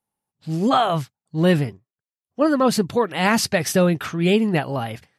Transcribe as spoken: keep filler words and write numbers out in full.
love living. One of the most important aspects, though, in creating that life